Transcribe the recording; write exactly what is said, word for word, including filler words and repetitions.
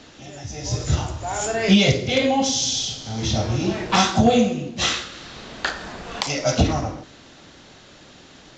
Y estemos a cuenta.